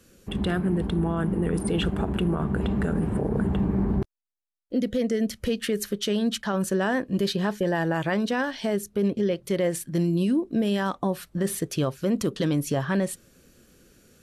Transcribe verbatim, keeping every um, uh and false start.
to dampen the demand in the residential property market going forward. Independent Patriots for Change councillor Ndeshihafela Laranja has been elected as the new mayor of the city of Windhoek. Clemencia Hannes.